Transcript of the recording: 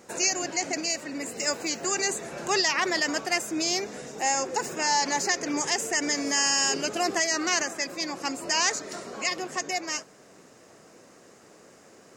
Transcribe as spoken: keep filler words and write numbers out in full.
وثلاثمئة في في تونس كل عمل مترسمين. وقف نشاط المؤسسة من ثلاثين مارس ألفين وخمسطاش. قعدوا الخدامة